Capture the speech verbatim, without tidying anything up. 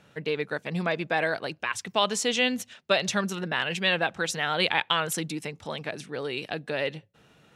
or David Griffin, who might be better at like basketball decisions. But in terms of the management of that personality, I honestly do think Pelinka is really a good